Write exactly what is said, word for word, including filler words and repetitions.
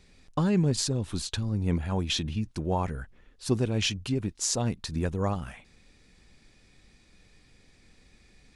I myself was telling him how he should heat the water so that I should give its sight to the other eye.